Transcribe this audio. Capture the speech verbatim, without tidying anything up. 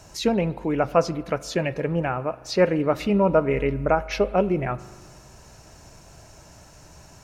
Nella in cui la fase di trazione terminava, si arriva fino ad avere il braccio allineato.